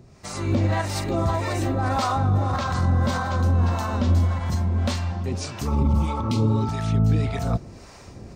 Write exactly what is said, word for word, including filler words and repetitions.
See that's going wrong. It's a big world if you're big enough.